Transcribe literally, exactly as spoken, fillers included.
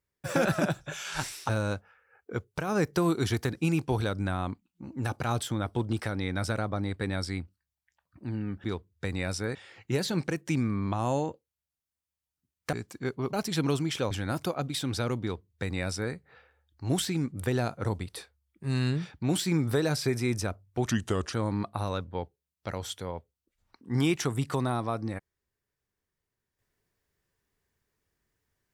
Práve to, že ten iný pohľad na, na prácu, na podnikanie, na zarábanie peňazí, byl peniaze. Ja som predtým mal... V práci som rozmýšľal, že na to, aby som zarobil peniaze, musím veľa robiť. Mm. Musím veľa sedieť za počítačom alebo prosto niečo vykonávať.